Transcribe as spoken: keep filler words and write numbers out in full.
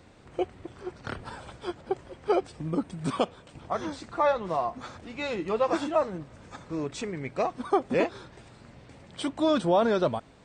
존나 웃긴다. 아니 치카야 누나, 이게 여자가 싫어하는 그 침입니까? 예? 축구 좋아하는 여자 많